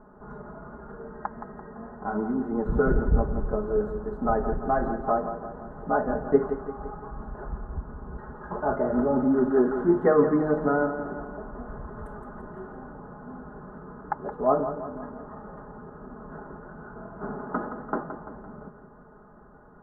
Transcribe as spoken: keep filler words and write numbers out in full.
I'm using a surgeon's knot because it's, it's nice, nice and tight, nice and thick. Okay, I'm going to use the three carabiners now. That's one.